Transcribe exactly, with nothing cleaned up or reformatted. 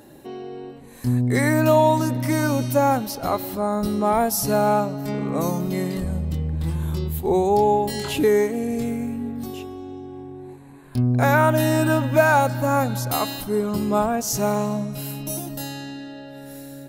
In all the good times I find myself longing for change, and in the bad times I feel myself